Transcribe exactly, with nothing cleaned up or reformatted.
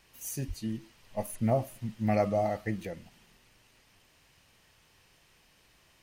City of North Malabar Region.